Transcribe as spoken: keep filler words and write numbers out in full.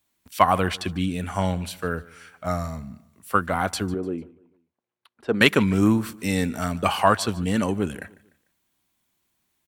fathers to be in homes, for um, for God to really to make a move in um, the hearts of men over there.